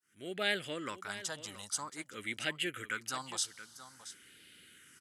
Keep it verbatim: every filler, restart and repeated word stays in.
Mobile हो लोकांच्या जिणेचो एक अविभाज्य घटक जावन बसलो.